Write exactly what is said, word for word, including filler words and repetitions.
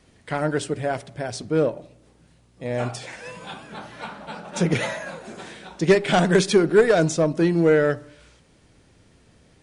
Congress would have to pass a bill. And to get, to get Congress to agree on something where